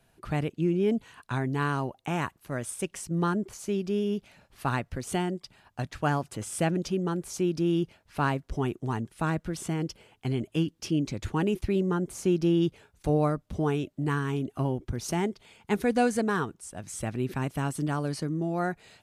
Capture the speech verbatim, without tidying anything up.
Credit Union are now at, for a six-month C D, five percent, a twelve to seventeen-month C D, five point one five percent, and an eighteen to twenty-three-month C D, four point nine zero percent. And for those amounts of seventy-five thousand dollars or more,